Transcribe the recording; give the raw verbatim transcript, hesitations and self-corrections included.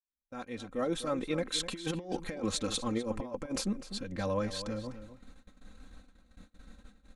"That is a gross and inexcusable carelessness on your part, Benson," said Galloway sternly.